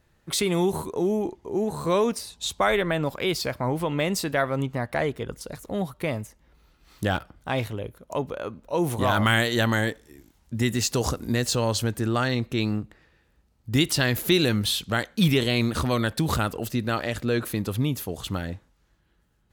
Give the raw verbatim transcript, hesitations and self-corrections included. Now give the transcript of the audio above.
zien hoe, hoe, hoe groot Spider-Man nog is, zeg maar. Hoeveel mensen daar wel niet naar kijken. Dat is echt ongekend. Ja. Eigenlijk. Ook, overal. Ja, maar, ja, maar dit is toch net zoals met The Lion King. Dit zijn films waar iedereen gewoon naartoe gaat. Of die het nou echt leuk vindt of niet, volgens mij.